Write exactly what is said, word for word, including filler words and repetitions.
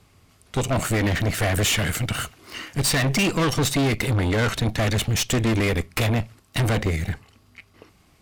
tot ongeveer negentien vijfenzeventig. Het zijn die orgels die ik in mijn jeugd en tijdens mijn studie leerde kennen en waarderen.